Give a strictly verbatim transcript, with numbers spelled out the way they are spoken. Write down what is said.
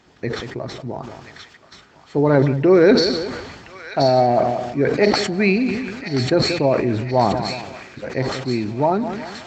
x plus one. So what I have to do is, uh, your xv we just saw is one. Your xv is one.